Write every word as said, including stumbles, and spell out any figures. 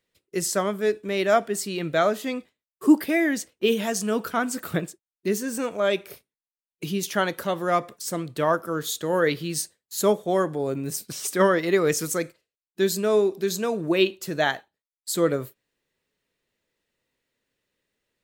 Is some of it made up? Is he embellishing? Who cares? It has no consequence. This isn't like he's trying to cover up some darker story. He's so horrible in this story anyway. So it's like, there's no, there's no weight to that sort of